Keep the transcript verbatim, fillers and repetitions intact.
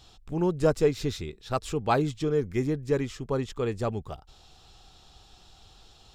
পুনঃযাচাই শেষে সাতশো বাইশ জনের গেজেট জারির সুপারিশ করে জামুকা